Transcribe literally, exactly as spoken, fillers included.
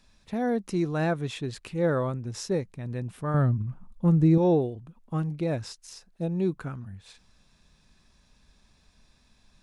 Charity lavishes care on the sick and infirm, on the old, on guests and newcomers.